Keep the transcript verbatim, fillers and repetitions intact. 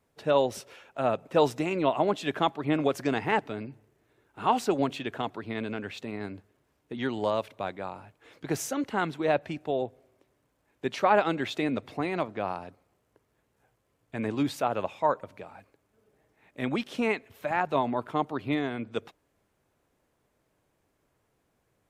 tells, uh, tells Daniel, I want you to comprehend what's going to happen. I also want you to comprehend and understand that you're loved by God. Because sometimes we have people that try to understand the plan of God and they lose sight of the heart of God. And we can't fathom or comprehend the